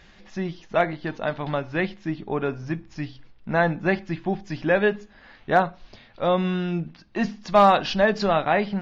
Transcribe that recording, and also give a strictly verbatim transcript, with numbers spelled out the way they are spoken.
sechzig, sage ich jetzt einfach mal sechzig oder siebzig, nein, sechzig, fünfzig Levels, ja, ähm, ist zwar schnell zu erreichen,